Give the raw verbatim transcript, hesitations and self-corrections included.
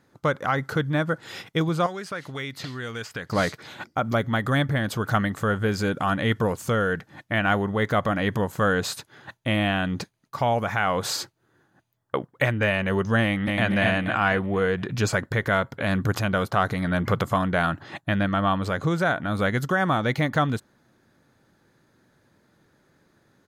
But I could never. It was always like way too realistic. Like, uh, like my grandparents were coming for a visit on April third, and I would wake up on April first and call the house, and then it would ring, and then I would just like pick up and pretend I was talking, and then put the phone down. And then my mom was like, "Who's that?" And I was like, "It's Grandma. They can't come this."